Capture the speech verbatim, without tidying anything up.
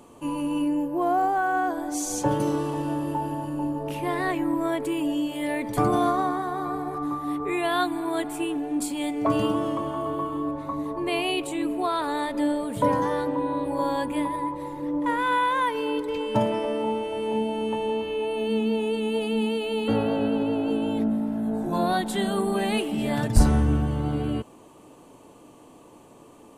我心开我的耳朵，让我听见你每句话都让我更爱你。活着为要紧。